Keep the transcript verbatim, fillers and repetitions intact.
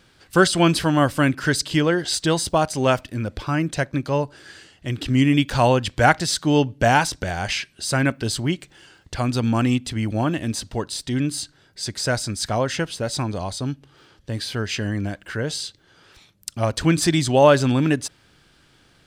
First one's from our friend Chris Keeler. Still spots left in the Pine Technical and Community College Back to School Bass Bash. Sign up this week. Tons of money to be won and support students' success and scholarships. That sounds awesome. Thanks for sharing that, Chris. Uh, Twin Cities Walleyes Unlimited.